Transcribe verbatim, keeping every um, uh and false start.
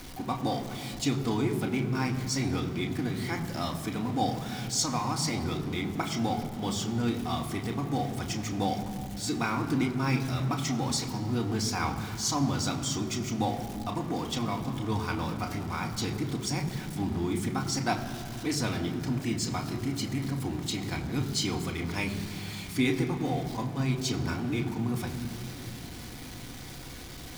của Bắc Bộ. Chiều tối và đêm mai sẽ ảnh hưởng đến các nơi khác ở phía Đông Bắc Bộ, sau đó sẽ ảnh hưởng đến Bắc Trung Bộ, một số nơi ở phía Tây Bắc Bộ và Trung Trung Bộ. Dự báo từ đêm mai ở Bắc Trung Bộ sẽ có mưa mưa rào, sau mở rộng xuống Trung Trung Bộ. Ở Bắc Bộ trong đó có thủ đô Hà Nội và Thanh Hóa trời tiếp tục rét, vùng núi phía Bắc rét đậm. Bây giờ là những thông tin dự báo thời tiết chi tiết các vùng trên cả nước chiều và đêm nay. Phía Tây Bắc Bộ có mây, chiều nắng, đêm có mưa vài